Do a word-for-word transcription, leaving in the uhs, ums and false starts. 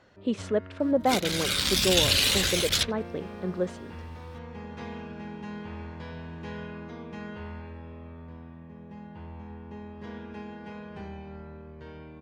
He slipped from the bed and went to the door, opened it slightly, and listened.